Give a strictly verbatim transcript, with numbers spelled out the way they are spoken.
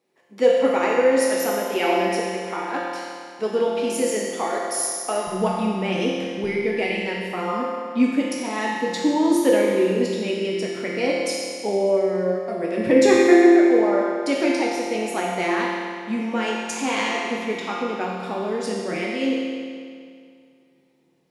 the providers of some of the elements of your product, the little pieces and parts of what you make, where you're getting them from. You could tag the tools that are used, maybe it's a Cricut or a ribbon printer or different types of things like that. You might tag, if you're talking about colors and branding,